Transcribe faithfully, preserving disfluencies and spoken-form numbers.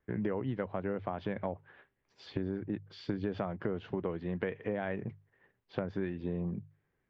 留意的话，就会发现哦，其实世界上各处都已经被 A I 算是已经